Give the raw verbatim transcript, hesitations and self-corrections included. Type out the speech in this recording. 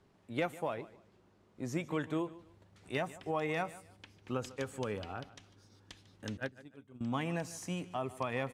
Fy is equal to Fyf plus Fyr, and that is equal to minus C alpha F